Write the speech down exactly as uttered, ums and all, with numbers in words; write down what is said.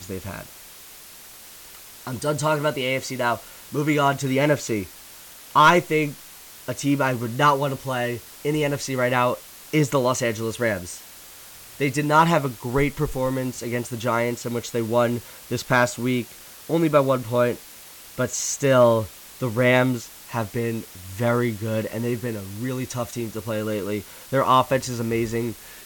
they've had. I'm done talking about the A F C now. Moving on to the N F C. I think a team I would not want to play in the N F C right now is the Los Angeles Rams. They did not have a great performance against the Giants, in which they won this past week, only by one point. But still, the Rams have been very good, and they've been a really tough team to play lately. Their offense is amazing.